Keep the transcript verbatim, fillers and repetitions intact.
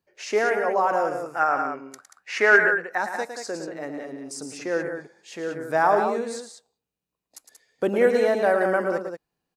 sharing a lot of um, shared ethics and, and, and some shared, shared values. But near the end, I remember the